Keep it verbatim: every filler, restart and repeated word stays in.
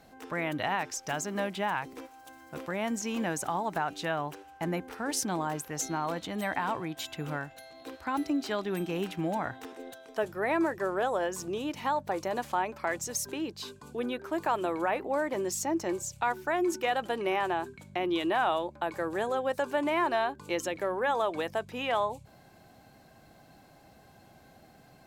Brand X doesn't know Jack, but Brand Z knows all about Jill, and they personalize this knowledge in their outreach to her, prompting Jill to engage more. The grammar gorillas need help identifying parts of speech. When you click on the right word in the sentence, our friends get a banana. And you know, a gorilla with a banana is a gorilla with appeal.